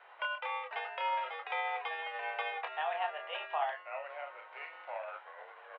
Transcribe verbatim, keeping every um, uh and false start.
Now we have the D part. Now we have the D part.